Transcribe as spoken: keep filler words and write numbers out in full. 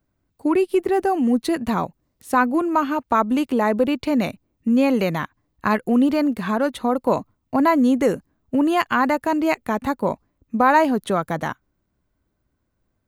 ᱠᱩᱲᱤ ᱜᱤᱫᱽᱨᱟᱹ ᱫᱚ ᱢᱩᱪᱟᱹᱫ ᱫᱷᱟᱣ ᱥᱟᱹᱜᱩᱱ ᱢᱟᱦᱟ ᱯᱟᱵᱽᱞᱤᱠ ᱞᱟᱭᱵᱨᱮᱨᱤ ᱴᱷᱮᱱ ᱮ ᱧᱮᱞ ᱞᱮᱱᱟ ᱟᱨ ᱩᱱᱤᱨᱮᱱ ᱜᱷᱟᱨᱚᱸᱡᱽ ᱦᱚᱲᱠᱚ ᱚᱱᱟ ᱧᱤᱫᱟᱹ ᱩᱱᱤᱭᱟᱜ ᱟᱫ ᱟᱠᱟᱱ ᱨᱮᱭᱟᱜ ᱠᱟᱛᱷᱟ ᱠᱚ ᱵᱟᱰᱟᱭ ᱦᱚᱪᱚ ᱟᱠᱟᱫᱟ ᱾